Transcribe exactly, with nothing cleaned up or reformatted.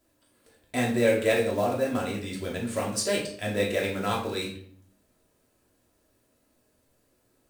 And they're getting a lot of their money, these women, from the state, and they're getting monopoly